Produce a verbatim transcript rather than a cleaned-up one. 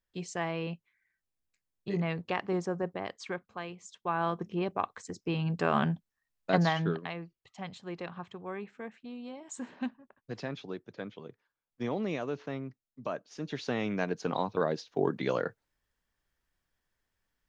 you say, you know, get those other bits replaced while the gearbox is being done. That's and then true. I potentially don't have to worry for a few years. Potentially, potentially. The only other thing, but since you're saying that it's an authorized Ford dealer,